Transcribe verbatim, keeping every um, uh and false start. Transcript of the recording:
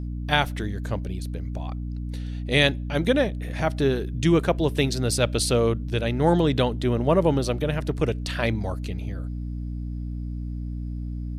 after your company has been bought. And I'm going to have to do a couple of things in this episode that I normally don't do. And one of them is I'm going to have to put a time mark in here.